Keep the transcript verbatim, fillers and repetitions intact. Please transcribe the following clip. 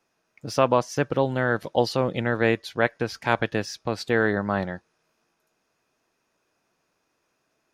The suboccipital nerve also innervates rectus capitis posterior minor.